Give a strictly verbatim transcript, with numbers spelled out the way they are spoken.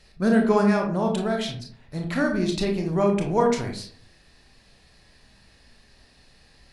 Men are going out in all directions, and Kirby is taking the road to Wartrace.